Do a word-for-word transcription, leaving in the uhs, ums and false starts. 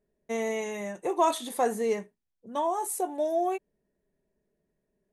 É, eu gosto de fazer. Nossa, muito.